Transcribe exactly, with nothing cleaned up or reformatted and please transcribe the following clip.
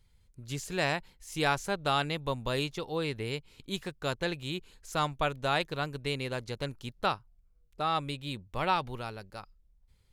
जिसलै सिआसतदान ने बंबई च होए दे इक कतल गी सांप्रदायिक रंग देने दा जतन कीता तां मिगी बड़ा बुरा लग्गा।